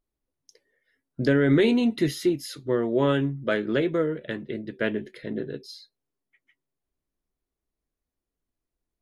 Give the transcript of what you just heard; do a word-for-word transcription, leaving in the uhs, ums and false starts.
The remaining two seats were won by Labour and Independent candidates.